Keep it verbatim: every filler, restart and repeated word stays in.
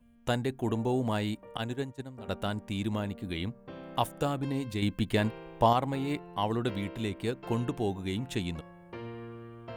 തന്റെ കുടുംബവുമായി അനുരഞ്ജനം നടത്താൻ തീരുമാനിക്കുകയും അഫ്താബിനെ ജയിപ്പിക്കാൻ പാർമയെ അവളുടെ വീട്ടിലേക്ക് കൊണ്ടുപോകുകയും ചെയ്യുന്നു.